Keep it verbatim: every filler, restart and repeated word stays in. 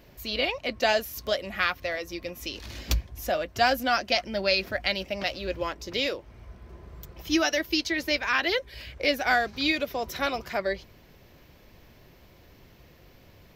seating, it does split in half there, as you can see. So it does not get in the way for anything that you would want to do. A few other features they've added is our beautiful tonneau cover.